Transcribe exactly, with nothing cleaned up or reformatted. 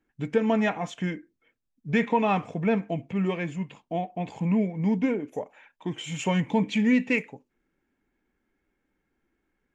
de telle manière à ce que dès qu'on a un problème, on peut le résoudre en- entre nous, nous deux, quoi. Que ce soit une continuité, quoi.